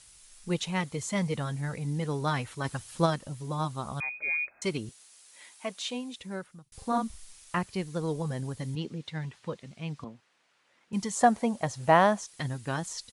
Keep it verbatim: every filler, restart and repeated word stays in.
which had descended on her in middle life like a flood of lava on a city, had changed her from a plump, active little woman with a neatly turned foot and ankle into something as vast and august